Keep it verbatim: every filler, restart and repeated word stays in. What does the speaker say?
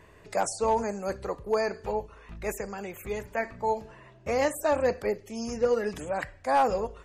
Picazón en nuestro cuerpo que se manifiesta con ese repetido del rascado